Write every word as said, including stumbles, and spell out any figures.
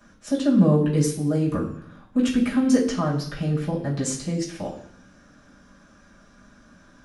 Such a mode is labor, which becomes at times painful and distasteful.